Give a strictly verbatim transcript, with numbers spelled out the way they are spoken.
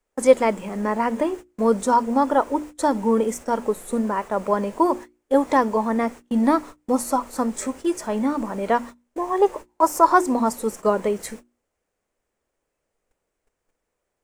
बजेटलाई ध्यानमा राख्दै म जगमग र उच्च गुणस्तरको सुनबाट बनेको एउटा गहना किन्न म सक्षम छु कि छैन भनेर म अलिक असहज महसुस गर्दैछु।